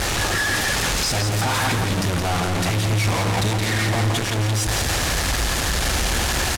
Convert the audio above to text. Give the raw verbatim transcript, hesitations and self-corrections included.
Seine Fachgebiete waren technische Optik und Journalistik.